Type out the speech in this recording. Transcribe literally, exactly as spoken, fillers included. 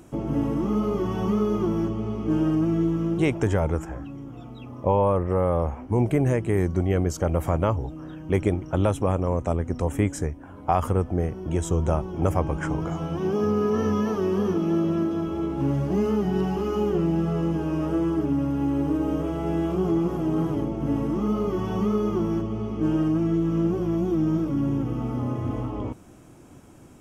ये एक तजारत है और मुमकिन है कि दुनिया में इसका नफ़ा ना हो, लेकिन अल्लाह सुब्हानहू व तआला की तौफीक से आखिरत में ये सौदा नफ़ा बख्श होगा।